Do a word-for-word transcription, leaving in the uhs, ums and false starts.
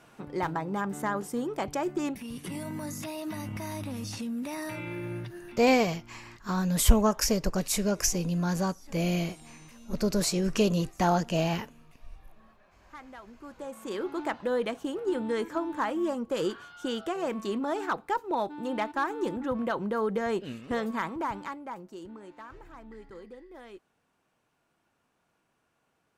làm bạn nam xao xuyến cả trái tim. で、あの小学生とか中学生に混ざって一昨年受けに行ったわけ。Hành động cute xỉu của cặp đôi đã khiến nhiều người không khỏi ghen tị khi các em chỉ mới học cấp một nhưng đã có những rung động đầu đời hơn hẳn đàn anh đàn chị mười tám hai mươi tuổi đến nơi.